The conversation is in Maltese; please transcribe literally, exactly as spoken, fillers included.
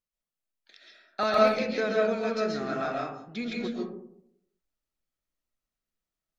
Għalhekk id-dar kollha tingħala din tkun